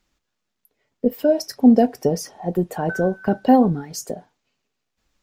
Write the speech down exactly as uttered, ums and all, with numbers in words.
The first conductors had the title "Kapellmeister".